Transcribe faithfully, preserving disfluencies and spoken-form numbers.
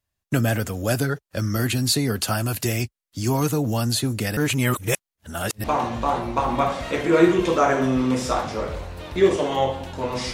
No matter the weather, emergency, or time of day, you're the ones who get it. Bam, bam, bam, bam. E prima di tutto dare un messaggio. Io sono conosciuto